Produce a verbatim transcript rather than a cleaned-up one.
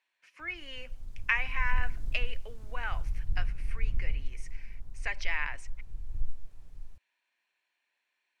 Free, I have a wealth of free goodies, such as